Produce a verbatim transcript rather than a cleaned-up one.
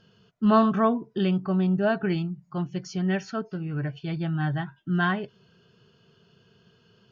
Monroe le encomendó a Greene confeccionar su autobiografía llamada "My